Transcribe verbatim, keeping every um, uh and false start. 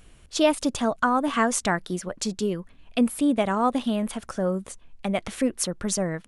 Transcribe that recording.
She has to tell all the house darkies what to do and see that all the hands have clothes and that the fruits are preserved.